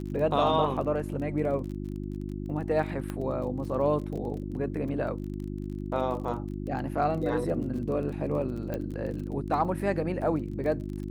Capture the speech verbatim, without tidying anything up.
بجد آه. عندها حضاره اسلاميه كبيره قوي ومتاحف ومزارات وبجد جميله قوي. اه فاهم. يعني فعلا ماليزيا يعني من الدول الحلوه ال... ال... والتعامل فيها جميل قوي بجد.